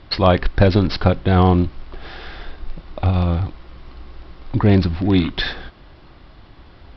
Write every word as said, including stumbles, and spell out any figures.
It's like peasants cut down uh, grains of wheat.